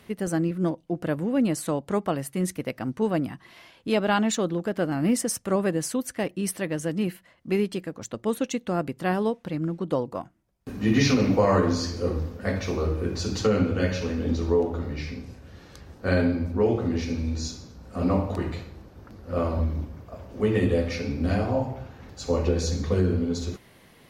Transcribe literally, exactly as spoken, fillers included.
за нивно управување со пропалестинските кампувања и ја бранеше одлуката да не се спроведе судска истрага за нив, бидејќи како што посочи тоа би траело премногу долго. Judicial inquiry is uh, actually it's a term that actually means a royal commission, and royal commissions are not quick. Um, we need action now. That's why Jason Sinclair, the minister.